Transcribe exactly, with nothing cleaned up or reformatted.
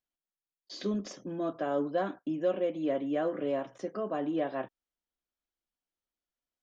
Zuntz mota hau da idorreriari aurre hartzeko baliagarri.